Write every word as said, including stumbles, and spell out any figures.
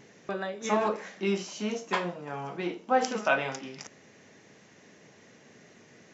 But like, so yeah. Is she still in your wait? What is she studying again?